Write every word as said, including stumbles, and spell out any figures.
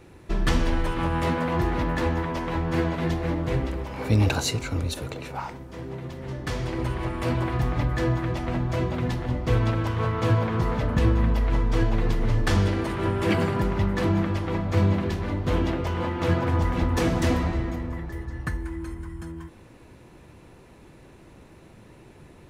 Wen interessiert schon, wie es wirklich war?